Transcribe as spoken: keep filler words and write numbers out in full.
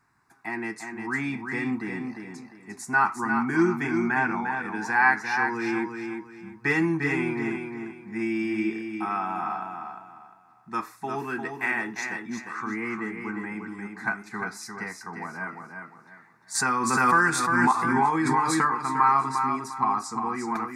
and it's, and it's rebending it. It's not it's removing not metal. metal. It is actually, actually bending the uh, the folded, the folded edge, edge that you that created, created when maybe when you cut through a stick, stick or whatever. Or whatever. So the so first, first you always want to start with the mildest meats possible. You want to